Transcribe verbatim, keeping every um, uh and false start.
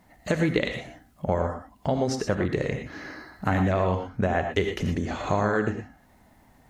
Every day, or almost every day, I know that it can be hard